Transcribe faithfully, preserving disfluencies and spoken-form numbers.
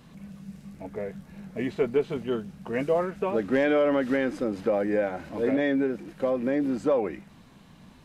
Okay. Now you said this is your granddaughter's dog? The granddaughter of my grandson's dog, yeah. Okay. They named it, called named it Zoe.